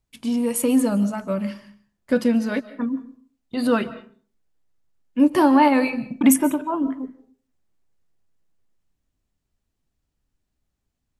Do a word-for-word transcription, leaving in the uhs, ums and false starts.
de dezesseis anos agora. Que eu tenho dezoito, também. dezoito. Então, é, eu- por isso que eu tô falando.